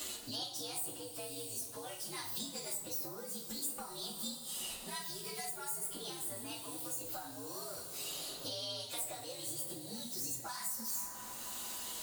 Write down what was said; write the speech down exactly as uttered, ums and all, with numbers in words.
né, que é a Secretaria de Esporte na vida das pessoas e principalmente na vida das nossas crianças, né? Como você falou, é, Cascavel existem muitos espaços